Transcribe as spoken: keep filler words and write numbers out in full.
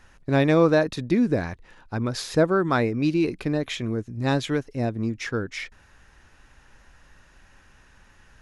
And I know that to do that, I must sever my immediate connection with Nazareth Avenue Church.